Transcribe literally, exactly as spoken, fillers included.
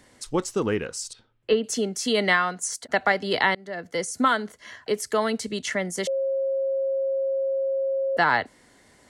What's the latest? A T and T announced that by the end of this month, it's going to be transitioned that